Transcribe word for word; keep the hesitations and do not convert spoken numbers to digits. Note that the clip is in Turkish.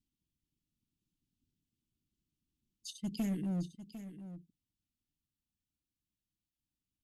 Şeker, eee, şeker, eee